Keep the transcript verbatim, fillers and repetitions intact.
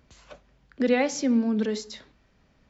грязь и мудрость